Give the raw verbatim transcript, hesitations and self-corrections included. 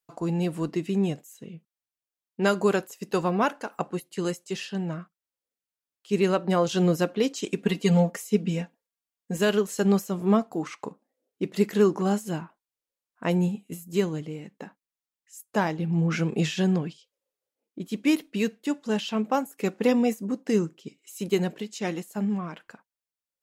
спокойные воды Венеции. На город Святого Марка опустилась тишина. Кирилл обнял жену за плечи и притянул к себе. Зарылся носом в макушку и прикрыл глаза. Они сделали это. Стали мужем и женой. И теперь пьют теплое шампанское прямо из бутылки, сидя на причале Сан-Марко.